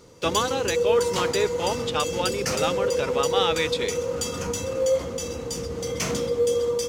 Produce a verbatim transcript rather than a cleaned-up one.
તમારા રેકોર્ડ્સ માટે ફોર્મ છાપવાની ભલામણ કરવામાં આવે છે.